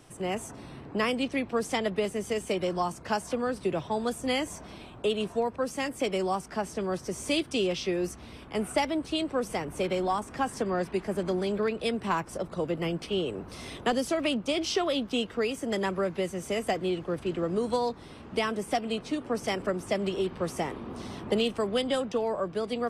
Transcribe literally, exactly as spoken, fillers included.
ninety-three percent of businesses say they lost customers due to homelessness. eighty-four percent say they lost customers to safety issues, and seventeen percent say they lost customers because of the lingering impacts of COVID nineteen. Now, the survey did show a decrease in the number of businesses that needed graffiti removal, down to seventy-two percent from seventy-eight percent. The need for window, door, or building